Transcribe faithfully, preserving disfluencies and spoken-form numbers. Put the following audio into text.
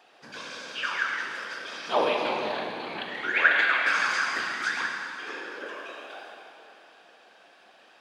No, wait, no, man.